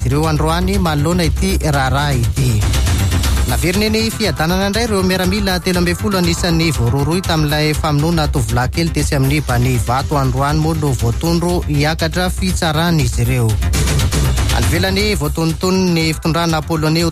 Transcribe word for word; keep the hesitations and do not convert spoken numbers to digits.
ireo androany malona ity raharaha ity. Naverina ny fiadanana indray ireo miaramila telo ambin'ny folo anisan'ny voaroroy tamin'ilay famonoana tovolahy kely tesy amin'ny bany vato androany moa no voatondro hiakatra fitsarana izy ireo. Any ivelany voatonotony ny fitondrana polonais